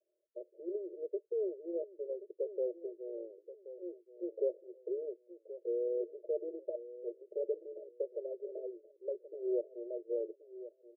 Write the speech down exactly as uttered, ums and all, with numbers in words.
Aqui, não sei se você viu a cena que o pessoal fez um, um corte de frame, é, de quando ele tá, de quando aquele personagem mais, mais senhor, assim, mais velho,